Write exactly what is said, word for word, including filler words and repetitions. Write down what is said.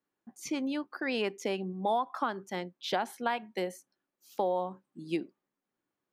continue creating more content just like this for you.